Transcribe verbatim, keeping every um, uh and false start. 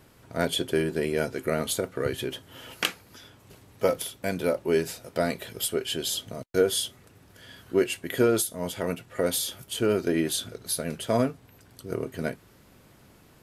I had to do the uh, the ground separated, but ended up with a bank of switches like this, which, because I was having to press two of these at the same time, they were connected.